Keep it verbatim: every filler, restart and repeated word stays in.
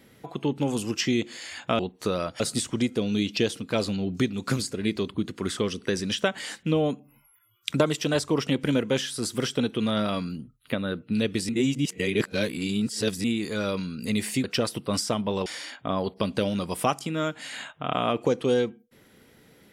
Колкото отново звучи а, от а, снисходително и честно казано обидно към страните, от които произхождат тези неща, но да, мисля, че най-скорошният пример беше с връщането на, на небезидейни и инсевзи енифи, част от ансамбъла а, от Пантеона в Атина, а, което е